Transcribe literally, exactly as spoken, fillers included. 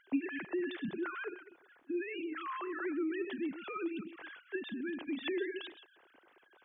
This is not the no longer meant to be funny. This is meant to be serious.